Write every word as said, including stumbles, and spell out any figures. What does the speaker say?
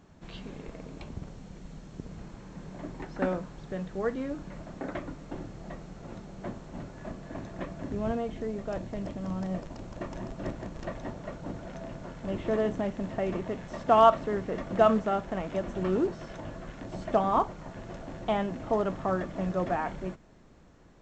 Okay. So spin toward you. You want to make sure you've got tension on it. Make sure that it's nice and tight. If it stops or if it gums up and it gets loose, stop and pull it apart and go back.